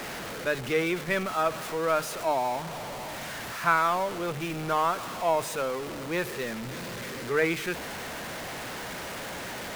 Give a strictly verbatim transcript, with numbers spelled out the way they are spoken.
that gave him up for us all, how will he not also with him graciously